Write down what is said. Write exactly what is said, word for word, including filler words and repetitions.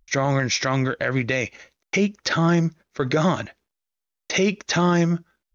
stronger and stronger every day. Take time for God. Take time